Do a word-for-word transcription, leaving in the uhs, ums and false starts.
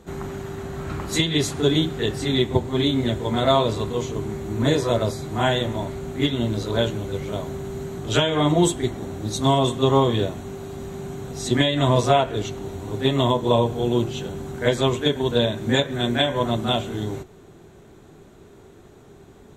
Цілі століття, цілі покоління помирали за те, щоб ми зараз маємо вільну і незалежну державу. Бажаю вам успіху, міцного здоров'я, сімейного затишку, родинного благополуччя. Хай завжди буде мирне небо над нашою